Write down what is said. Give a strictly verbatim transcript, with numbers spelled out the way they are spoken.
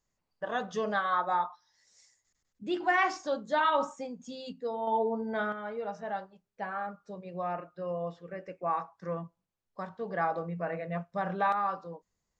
ragionava. Di questo già ho sentito un... Io la sera ogni tanto mi guardo su Rete quattro, Quarto Grado mi pare che ne ha parlato.